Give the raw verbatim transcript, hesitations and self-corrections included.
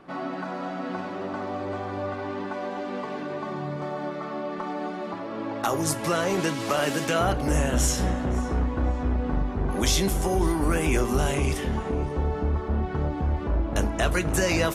I was blinded by the darkness, wishing for a ray of light. And every day I